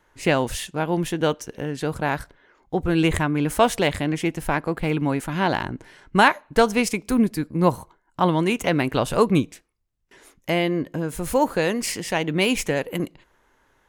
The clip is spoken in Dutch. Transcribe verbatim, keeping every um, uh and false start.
zelfs. Waarom ze dat uh, zo graag op hun lichaam willen vastleggen. En er zitten vaak ook hele mooie verhalen aan. Maar dat wist ik toen natuurlijk nog allemaal niet en mijn klas ook niet. En uh, vervolgens zei de meester, en